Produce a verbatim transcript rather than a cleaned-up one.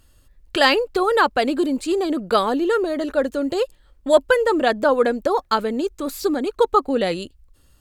క్లయింట్తో నా పని గురించి నేను గాలిలో మేడలు కడుతుంటే, ఒప్పందం రద్దు అవడంతో అవన్నీ తుస్సుమని కుప్పకూలాయి.